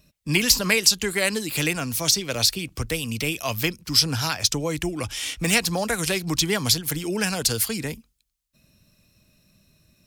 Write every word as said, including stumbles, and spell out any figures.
Niels, normalt så dykker jeg ned i kalenderen for at se, hvad der er sket på dagen i dag, og hvem du sådan har af store idoler. Men her til morgen, der kan jeg slet ikke motivere mig selv, fordi Ole han har jo taget fri i dag.